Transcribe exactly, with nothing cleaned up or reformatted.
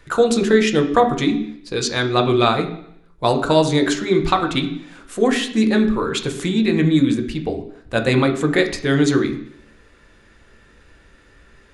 Concentration of property, says M. Laboulaye, while causing extreme poverty, forced the emperors to feed and amuse the people, that they might forget their misery.